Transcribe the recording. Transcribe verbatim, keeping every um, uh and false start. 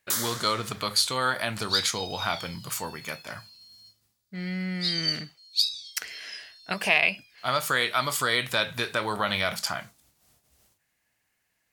we'll go to the bookstore and the ritual will happen before we get there. Hmm. Okay. I'm afraid. I'm afraid that th- that we're running out of time.